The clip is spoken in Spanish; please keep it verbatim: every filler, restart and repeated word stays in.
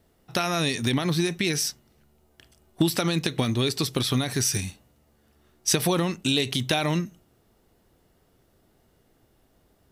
atada de, de manos y de pies. Justamente cuando estos personajes se, se fueron, le quitaron